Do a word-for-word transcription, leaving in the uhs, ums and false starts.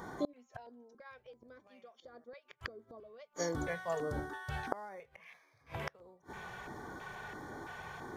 Whose um gram is Matthew dot Shadrake. Go follow it. Go follow it. Alright. Cool.